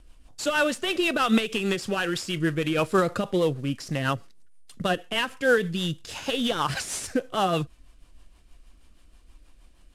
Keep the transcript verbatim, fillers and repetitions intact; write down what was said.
So I was thinking about making this wide receiver video for a couple of weeks now, but after the chaos of